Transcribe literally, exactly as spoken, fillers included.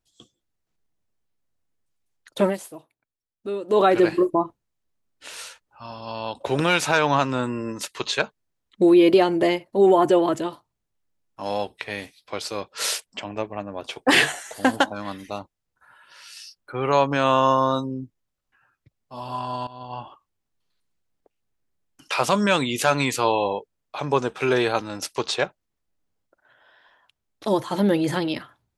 정했어. 너, 너가 이제 그래. 물어봐. 어, 공을 사용하는 스포츠야? 오, 예리한데. 오, 맞아, 맞아. 어, 오케이. 벌써 정답을 하나 맞췄고, 공을 사용한다. 그러면, 어, 다섯 명 이상이서 한 번에 플레이하는 스포츠야? 어, 다섯 명 이상이야.